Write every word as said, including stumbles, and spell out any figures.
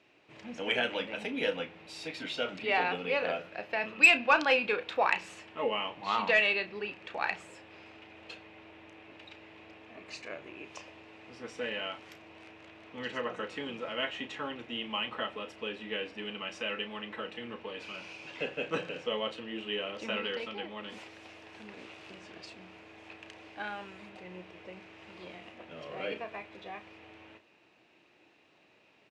And we had like, I think we had like six or seven people yeah, donate we had that. A, a fair, we had one lady do it twice. Oh wow! Wow. She donated Leet twice. Extra Leet. I was gonna say, uh, when we were talking about cartoons, I've actually turned the Minecraft Let's Plays you guys do into my Saturday morning cartoon replacement. So I watch them usually uh, Saturday or Sunday it? morning. Um, do you need the thing? Yeah. All right. Give that back to Jack.